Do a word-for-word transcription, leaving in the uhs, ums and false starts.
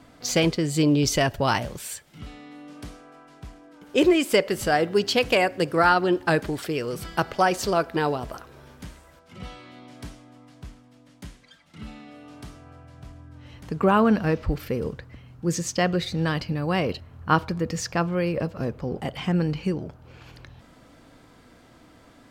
centres in New South Wales. In this episode, we check out the Grawin Opal Fields, a place like no other. The Grawin Opal Field was established in nineteen oh eight after the discovery of opal at Hammond Hill.